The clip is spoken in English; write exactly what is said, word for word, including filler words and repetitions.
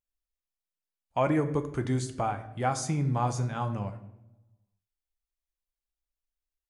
Audiobook produced by Yassine Mazen Al Noor.